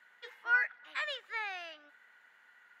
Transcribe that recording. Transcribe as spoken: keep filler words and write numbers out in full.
For anything!